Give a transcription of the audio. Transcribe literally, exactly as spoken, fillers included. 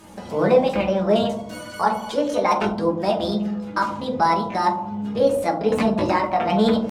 घोड़े में खड़े हुए और चिलचिलाती धूप में भी अपनी बारी का बेसब्री से इंतजार कर रहे हैं।